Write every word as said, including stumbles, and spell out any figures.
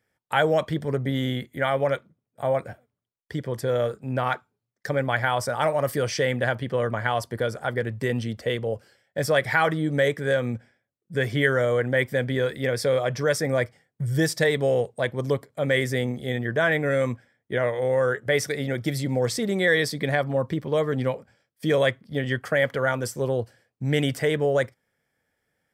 I want people to be, you know, I want to, I want people to not come in my house, and I don't want to feel ashamed to have people over my house because I've got a dingy table. And so like, how do you make them the hero and make them be, you know, so addressing like this table, like would look amazing in your dining room, you know, or basically, you know, it gives you more seating areas so you can have more people over and you don't feel like, you know, you're cramped around this little mini table. Like